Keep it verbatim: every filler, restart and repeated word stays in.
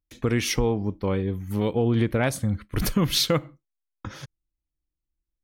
перейшов у той, в All Elite Wrestling, про те, що